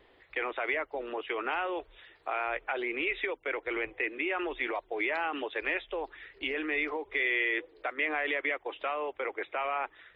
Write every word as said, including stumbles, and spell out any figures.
que nos había conmocionado a, al inicio, pero que lo entendíamos y lo apoyábamos en esto, y él me dijo que también a él le había costado, pero que estaba